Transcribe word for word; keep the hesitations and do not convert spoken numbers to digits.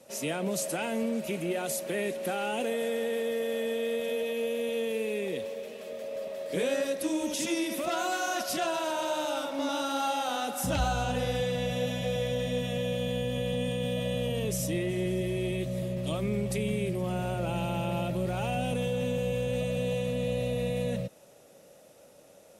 Siamo stanchi di aspettare che tu ci faccia ammazzare. Sì, continua a lavorare.